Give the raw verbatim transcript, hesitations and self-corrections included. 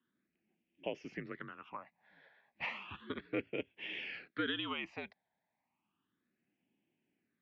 Also seems like a metaphor. But anyway, so